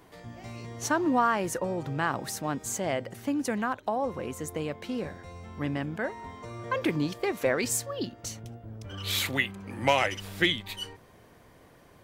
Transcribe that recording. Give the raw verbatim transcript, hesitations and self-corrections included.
Some wise old mouse once said, things are not always as they appear. Remember? Underneath, they're very sweet. Sweet my feet!